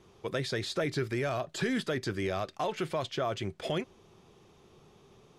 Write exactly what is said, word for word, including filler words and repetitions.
what they say state-of-the-art, two state-of-the-art ultra-fast charging points.